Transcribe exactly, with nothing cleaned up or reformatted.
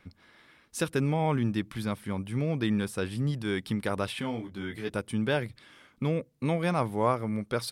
Certainement l'une des plus influentes du monde, et il ne s'agit ni de Kim Kardashian ou de Greta Thunberg. Non, non, rien à voir. Mon, perso-